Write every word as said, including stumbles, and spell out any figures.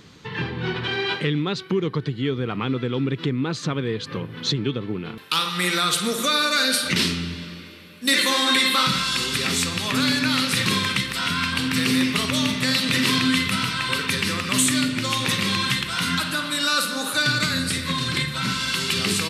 El más puro cotilleo de la mano del hombre que más sabe de esto, sin duda alguna. A mí las mujeres, ni por ni pa, rubias o morenas, aunque me provoquen, porque yo no siento. A mí las mujeres, rubias o